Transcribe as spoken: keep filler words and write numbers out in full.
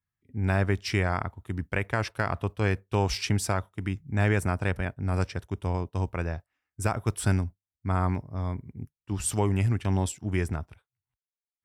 najväčšia ako keby prekážka a toto je to, s čím sa ako keby najviac natriepia na začiatku toho, toho predaja. Za akú cenu mám um, tú svoju nehnuteľnosť uviesť na trh.